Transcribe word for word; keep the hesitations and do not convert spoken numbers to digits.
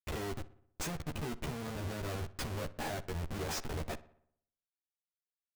Okay, Secretary King, to what happened yesterday.